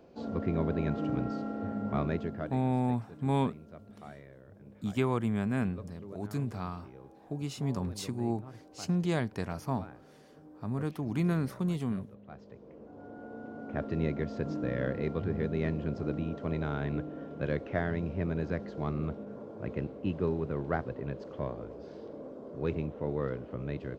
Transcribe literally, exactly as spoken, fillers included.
looking over the instruments, while Major Cardigan 어, 뭐 이 개월이면은 네, 뭐든 다 호기심이 넘치고 신기할 때라서 아무래도 우리는 손이 좀 Captain Yeager sits there, able to hear the engines of the B twenty-nine that are carrying him and his X one like an eagle with a rabbit in its claws, waiting for word from Major